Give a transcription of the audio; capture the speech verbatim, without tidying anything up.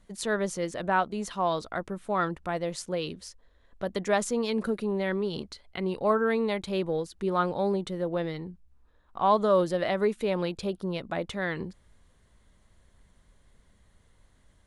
services about these halls are performed by their slaves, but the dressing and cooking their meat, and the ordering their tables belong only to the women, all those of every family taking it by turns.